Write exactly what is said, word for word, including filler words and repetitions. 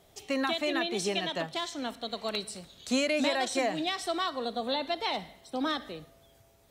Στην Αθήνα τι γίνεται. Και να το πιάσουν αυτό το κορίτσι. Κύριε Γερακέ. Με το μπουνιά στο μάγουλο, το βλέπετε, στο μάτι.